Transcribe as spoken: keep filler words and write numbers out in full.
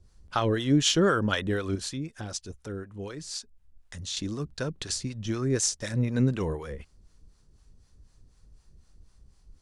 "How are you sure, my dear Lucy?" asked a third voice, and she looked up to see Julia standing in the doorway.